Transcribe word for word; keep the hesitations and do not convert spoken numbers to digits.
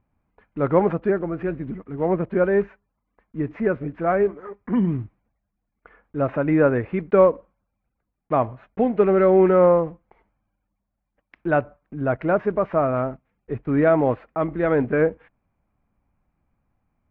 Lo que vamos a estudiar, como decía el título, lo que vamos a estudiar es Yetzias Mitzrayim, la salida de Egipto. Vamos, punto número uno. La, la clase pasada estudiamos ampliamente